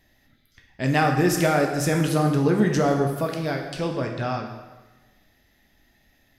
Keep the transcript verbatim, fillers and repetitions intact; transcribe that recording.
And now this guy, this Amazon delivery driver, fucking got killed by a dog.